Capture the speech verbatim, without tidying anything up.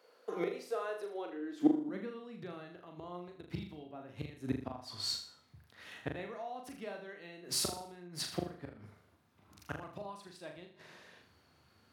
Many signs and wonders were regularly done among the people by the hands of the apostles. And they were all together in Solomon's portico. I want to pause for a second